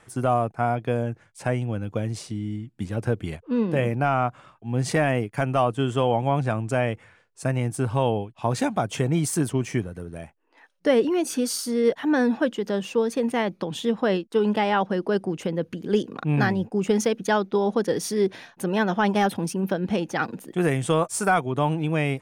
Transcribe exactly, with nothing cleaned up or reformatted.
知道他跟蔡英文的关系比较特别。嗯，对。那我们现在也看到，就是说王光祥在三年之后，好像把权力释出去了，对不对？对，因为其实他们会觉得说现在董事会就应该要回归股权的比例嘛、嗯、那你股权谁比较多或者是怎么样的话应该要重新分配这样子，就等于说四大股东因为